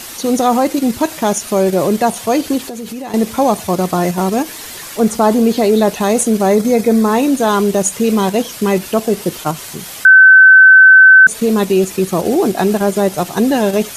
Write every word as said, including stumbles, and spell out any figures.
zu unserer heutigen Podcast-Folge. Und da freue ich mich, dass ich wieder eine Powerfrau dabei habe. Und zwar die Michaela Theissen, weil wir gemeinsam das Thema Recht mal doppelt betrachten. Das Thema D S G V O und andererseits auch andere Rechts